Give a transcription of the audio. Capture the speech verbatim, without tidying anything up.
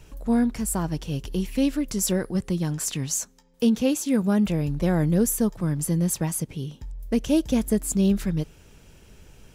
Warm cassava cake, a favorite dessert with the youngsters. In case you're wondering, there are no silkworms in this recipe. The cake gets its name from it.